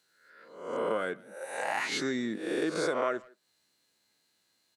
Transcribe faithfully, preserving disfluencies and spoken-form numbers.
Uh, actually, eight percent body